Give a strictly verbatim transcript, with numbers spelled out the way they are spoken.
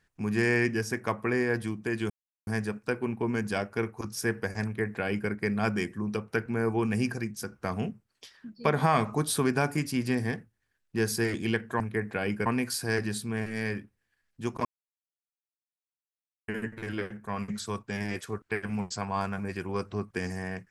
मुझे जैसे कपड़े या जूते जो हैं, जब तक उनको मैं जाकर खुद से पहन के ट्राई करके ना देख लूं तब तक मैं वो नहीं खरीद सकता हूँ। पर जी। हाँ, कुछ सुविधा की चीजें हैं, जैसे इलेक्ट्रॉन के ट्राई इलेक्ट्रॉनिक्स है जिसमें जो इलेक्ट्रॉनिक्स होते हैं, छोटे मोटे सामान हमें जरूरत होते हैं,